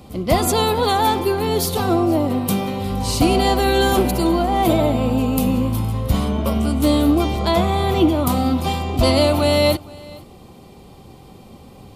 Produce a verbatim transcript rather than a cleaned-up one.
And as her love grew stronger, she never looked away. Both of them were planning on their way.